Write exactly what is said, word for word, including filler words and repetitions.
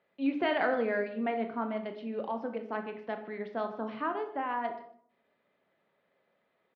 You said earlier, you made a comment that you also get psychic stuff for yourself. So how does that